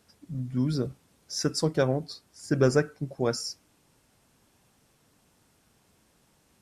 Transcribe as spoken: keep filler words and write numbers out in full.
douze, sept cent quarante Sébazac-Concourès